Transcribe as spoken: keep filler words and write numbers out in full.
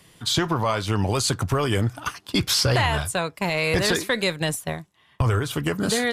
Supervisor Melissa Caprillion. I keep saying That's that. That's okay. It's There's a, forgiveness there. Oh, there is forgiveness? There,